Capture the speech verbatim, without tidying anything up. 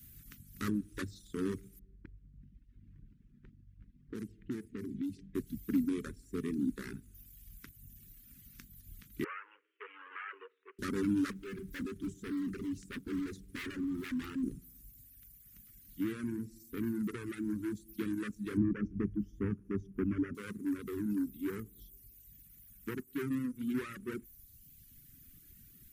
Altazor, ¿por qué perdiste tu primera serenidad? Que ángel malo se paró en la puerta de tu sonrisa con la espada en la mano. ¿Quién sembró la angustia en las llanuras de tus ojos como el adorno de un dios? ¿Por qué un día